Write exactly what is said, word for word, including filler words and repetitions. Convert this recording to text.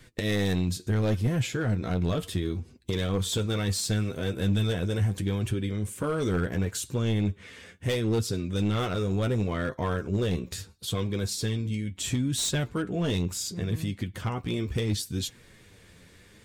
And they're like, yeah, sure, I'd, I'd love to, you know. So then I send, and then I, then I have to go into it even further and explain, hey, listen, the knot and the wedding wire aren't linked, so I'm going to send you two separate links, mm-hmm. and if you could copy and paste this